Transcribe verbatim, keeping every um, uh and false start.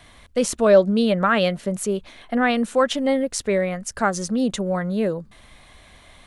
They spoiled me in my infancy, and my unfortunate experience causes me to warn you.